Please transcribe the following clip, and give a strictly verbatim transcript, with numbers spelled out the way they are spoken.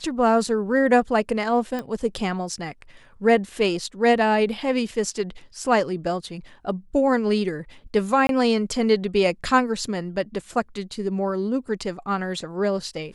Mister Blauser reared up like an elephant with a camel's neck, red-faced, red-eyed, heavy-fisted, slightly belching, a born leader, divinely intended to be a congressman but deflected to the more lucrative honors of real estate.